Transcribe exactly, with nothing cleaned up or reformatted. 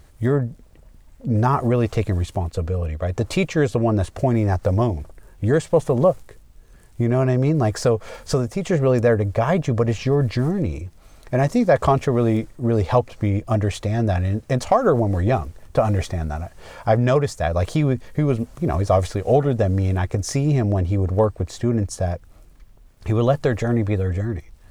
you're not really taking responsibility, right? The teacher is the one that's pointing at the moon. You're supposed to look. You know what I mean? Like, so, so the teacher's really there to guide you, but it's your journey. And I think that Contra really, really helped me understand that. And it's harder when we're young to understand that. I, I've noticed that. Like he, he was, you know, he's obviously older than me, and I could see him when he would work with students that he would let their journey be their journey.